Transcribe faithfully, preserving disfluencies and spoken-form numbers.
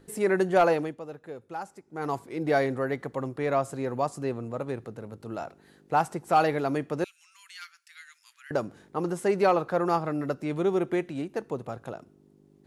தேசிய நெடுஞ்சாலை அமைப்பதற்கு பிளாஸ்டிக் மேன் ஆஃப் இந்தியா என்று அழைக்கப்படும் பேராசிரியர் வாசுதேவன் வரவேற்பு தெரிவித்துள்ளார். பிளாஸ்டிக் சாலைகள் அமைப்பதில் முன்னோடியாக திகழும் அவரிடம் நமது செய்தியாளர் கருணாகரன் நடத்திய விறுவிறு பேட்டியை தற்போது பார்க்கலாம்.